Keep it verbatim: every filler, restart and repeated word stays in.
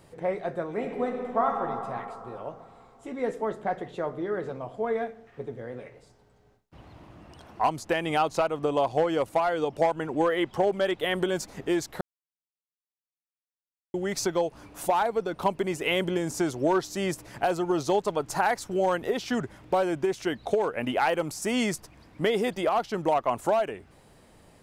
Pay a delinquent property tax bill. C B S four's Patrick Shelvier is in La Jolla with the very latest. I'm standing outside of the La Jolla Fire Department where a ProMedic ambulance is currently. Weeks ago, five of the company's ambulances were seized as a result of a tax warrant issued by the district court, and the items seized may hit the auction block on Friday.